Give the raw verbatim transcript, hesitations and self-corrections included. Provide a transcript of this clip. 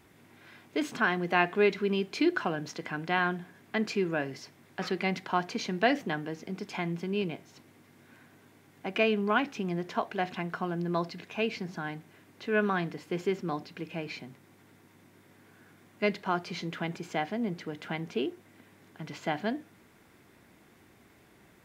This time with our grid we need two columns to come down and two rows, as we're going to partition both numbers into tens and units. Again, writing in the top left hand column the multiplication sign to remind us this is multiplication. We're going to partition twenty-seven into a twenty and a seven,